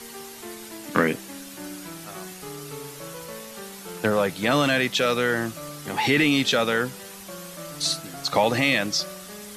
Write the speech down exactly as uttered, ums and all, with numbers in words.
Right. Um, they're like yelling at each other, you know, hitting each other. It's, it's called hands.